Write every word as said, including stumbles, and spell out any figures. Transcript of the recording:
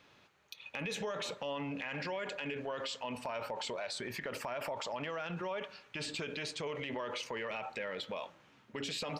And this works on Android and it works on Firefox O S. So if you've got Firefox on your Android, this, to, this totally works for your app there as well, which is something